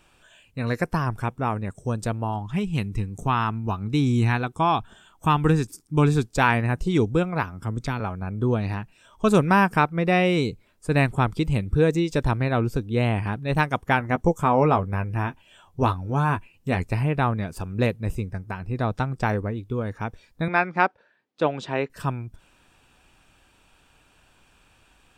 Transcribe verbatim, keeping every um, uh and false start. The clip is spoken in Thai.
อย่างไรก็ตามครับเราเนี่ยควรจะมองให้เห็นถึงความหวังดีฮะแล้วก็ความบริสุทธิ์บริสุทธิ์ใจนะครับที่อยู่เบื้องหลังคำวิจารณ์เหล่านั้นด้วยฮะคนส่วนมากครับไม่ได้แสดงความคิดเห็นเพื่อที่จะทำให้เรารู้สึกแย่ครับในทางกลับกันครับพวกเขาเหล่านั้นฮะหวังว่าอยากจะให้เราเนี่ยสำเร็จในสิ่งต่างๆที่เราตั้งใจไว้อีกด้วยครับดังนั้นครับจงใช้ค